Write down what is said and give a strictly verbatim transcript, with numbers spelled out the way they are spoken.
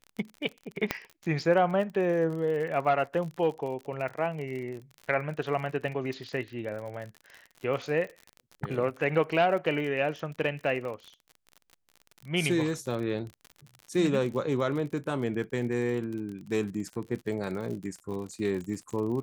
Sinceramente, me abaraté un poco con la RAM y realmente solamente tengo dieciséis gigas de momento. Yo sé, lo Sí, tengo claro que lo ideal son treinta y dos, mínimo. sí, está bien. Sí, lo igua- igualmente también depende del, del disco que tenga, ¿no? El disco, si es disco duro